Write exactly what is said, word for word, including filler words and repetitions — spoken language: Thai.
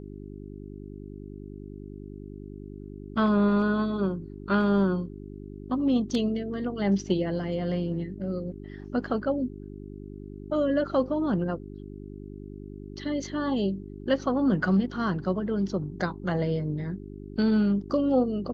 อ่าอ่าก็มีจริงด้วยว่าโรงแรมสีอะไรอะไรอย่างเงี้ยเออแล้วเขาก็เออแล้วเขาก็เหมือนกับใช่ใช่แล้วเขาก็เหมือนเขาไม่ผ่านเขาก็โดนส่งกลับอะไรอย่างเงี้ยอืมก็งงก็